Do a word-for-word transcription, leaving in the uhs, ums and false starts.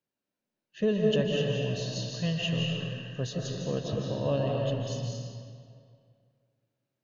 Fuel injection was sequential for six ports of all engines.